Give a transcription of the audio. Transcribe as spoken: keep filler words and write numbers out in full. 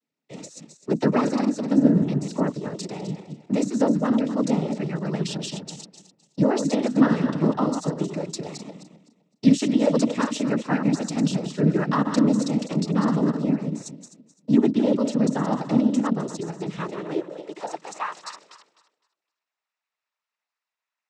With the rise of the moon in Scorpio today, this is a wonderful day for your relationships. Your state of mind will also be good today. You should be able to capture your partner's attention through your optimistic and novel appearance. You would be able to resolve any troubles you have been having lately because of this attitude.